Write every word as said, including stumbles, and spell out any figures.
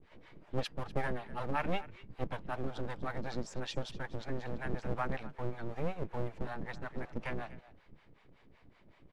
i es porten al barri i per tant doncs, adequar aquestes instal·lacions perquè els nens i les nenes del barri les puguin gaudir i puguin fer aquesta pràctica